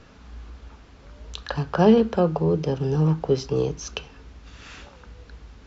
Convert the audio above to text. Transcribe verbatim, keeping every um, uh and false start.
какая погода в новокузнецке